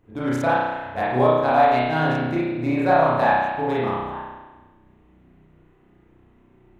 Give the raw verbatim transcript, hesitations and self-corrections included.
deux cents, la coop travaille maintenant à ajouter des avantages pour les membres.